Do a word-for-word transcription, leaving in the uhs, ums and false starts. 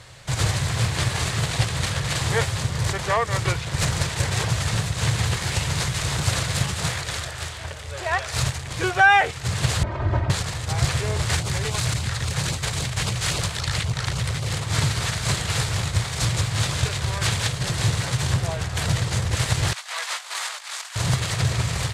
Yeah, sit down on this. Excuse me!